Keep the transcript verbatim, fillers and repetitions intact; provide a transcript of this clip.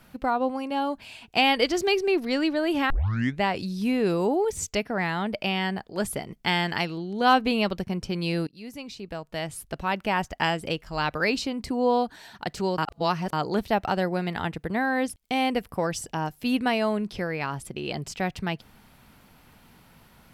you probably know. And it just makes me really, really happy that you stick around and listen. And I love being able to continue using She Built This, the podcast, as a collaboration tool, a tool that will uh, lift up other women entrepreneurs, and of course, uh, feed my own curiosity and stretch my